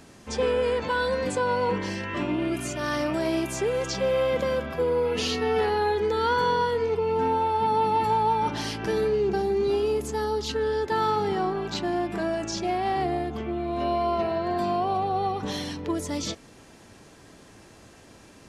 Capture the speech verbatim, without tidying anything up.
伴奏，不再为自己的故事而难过，根本一早知道有这个结果，不再想